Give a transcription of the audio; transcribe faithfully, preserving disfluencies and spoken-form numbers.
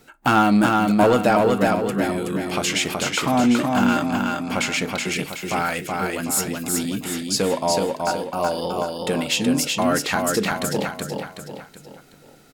Um, um, all of that, all of that will run through posture shift dot com. Um, Posture Shift is a five oh one c three, so all, all, all donations are tax deductible.